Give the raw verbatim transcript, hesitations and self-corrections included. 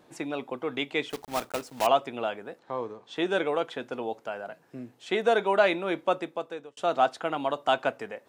Signal ಕೊಟ್ಟು D K Shivakumar ಕಳ್ಸಿ ಬಹಳ ತಿಂಗಳಾಗಿದೆ. ಹೌದು, ಶ್ರೀಧರ್ ಗೌಡ ಕ್ಷೇತ್ರದಲ್ಲಿ ಹೋಗ್ತಾ ಇದ್ದಾರೆ. ಶ್ರೀಧರ್ ಗೌಡ ಇನ್ನೂ ಇಪ್ಪತ್ ಇಪ್ಪತ್ತೈದು ವರ್ಷ ರಾಜಕಾರಣ ಮಾಡೋ ತಾಕತ್ತಿದೆ.